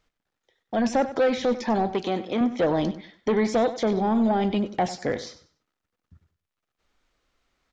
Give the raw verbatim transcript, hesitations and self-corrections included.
When a subglacial tunnel began infilling, the results are long winding eskers.